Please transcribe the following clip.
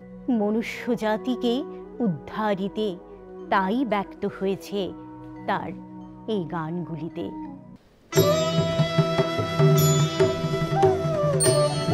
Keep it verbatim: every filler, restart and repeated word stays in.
মনুষ্য জাতিকে উদ্ধার দিতে তাই ব্যক্ত হয়েছে তার এই গানগুলিতে।